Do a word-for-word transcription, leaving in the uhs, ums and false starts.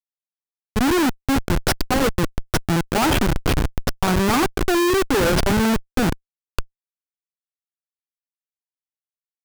are not familiar with